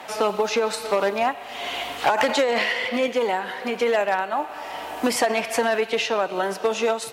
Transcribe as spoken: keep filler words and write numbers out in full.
z toho Božieho stvorenia. A keďže nedeľa, nedeľa ráno, my sa nechceme vytešovať len z Božieho